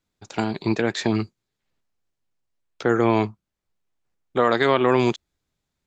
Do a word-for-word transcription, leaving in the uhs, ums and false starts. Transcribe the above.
nuestra interacción. Pero la verdad que valoro mucho.